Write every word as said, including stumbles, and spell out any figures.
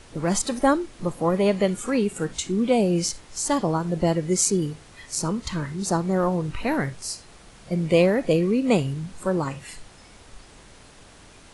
The rest of them, before they have been free for two days, settle on the bed of the sea, sometimes on their own parents, and there they remain for life.